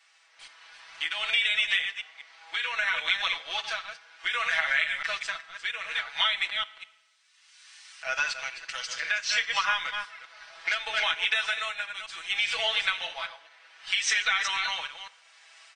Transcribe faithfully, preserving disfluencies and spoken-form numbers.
You don't need anything. We don't have, we want water. We don't have agriculture. We don't have mining. Uh, that's quite interesting. And that's Sheikh Mohammed. Number one. He doesn't know number two. He needs only number one. He says, I don't know it.